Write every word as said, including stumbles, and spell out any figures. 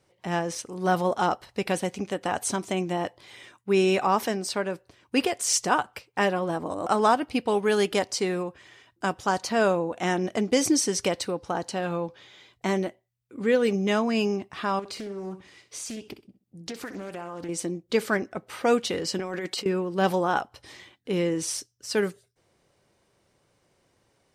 as level up, because I think that that's something that we often sort of, we get stuck at a level. A lot of people really get to a plateau, and, and businesses get to a plateau, and really knowing how to seek different modalities and different approaches in order to level up is sort of